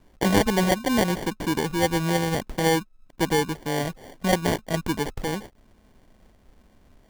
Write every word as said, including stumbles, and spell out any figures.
They happened to have the medicine Peter, who had been running that plague the day before, had not emptied his purse.